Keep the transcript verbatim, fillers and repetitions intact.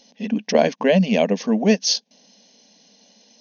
It would drive Granny out of her wits.